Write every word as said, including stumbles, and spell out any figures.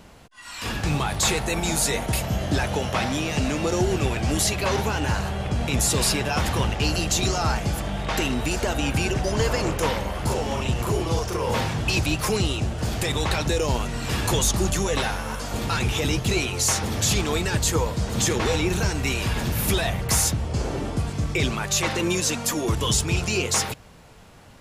Machete Music, la compañía número uno en música urbana, en sociedad con A E G Live, te invita a vivir un evento como ningún otro. Ivy Queen, Tego Calderón, Cosculluela, Ángel y Cris, Chino y Nacho, Joel y Randy, Flex. El Machete Music Tour dos mil diez